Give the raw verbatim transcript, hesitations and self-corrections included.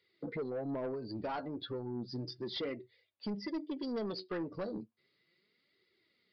your lawnmowers and gardening tools into the shed, consider giving them a spring clean.